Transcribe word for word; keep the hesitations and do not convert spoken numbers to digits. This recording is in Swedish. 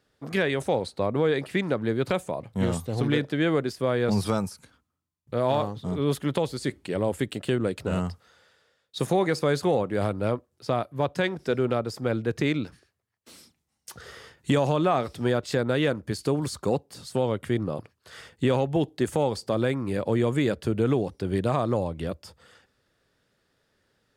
grej om Farsta. Det var ju en kvinna blev ju träffad. Ja. Just det, som blev intervjuad i Sveriges... Hon svensk. Ja, ja. Då skulle ta sig cykel och fick en kula i knät. Ja. Så frågade Sveriges Radio henne, så här, vad tänkte du när det smällde till? Jag har lärt mig att känna igen pistolskott, svarar kvinnan. Jag har bott i Farsta länge och jag vet hur det låter vid det här laget.